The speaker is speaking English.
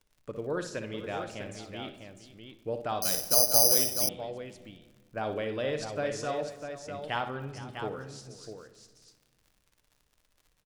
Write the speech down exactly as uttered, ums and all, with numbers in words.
But the worst enemy thou canst meet, wilt thou thyself always be. Thou waylayest thyself in caverns and forests.